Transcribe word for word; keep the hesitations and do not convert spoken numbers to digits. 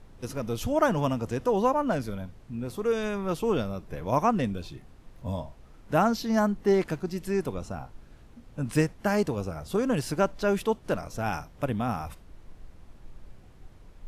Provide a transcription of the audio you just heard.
ですから将来の不安なんか絶対収まらないんですよね。で、それはそうじゃなくて、わかんねえんだし。うん。で、安心安定確実とかさ、絶対とかさ、そういうのにすがっちゃう人ってのはさ、やっぱりまあ、